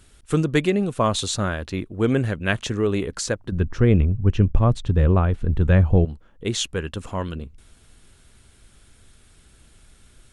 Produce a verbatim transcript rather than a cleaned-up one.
From the beginning of our society, women have naturally accepted the training which imparts to their life and to their home a spirit of harmony.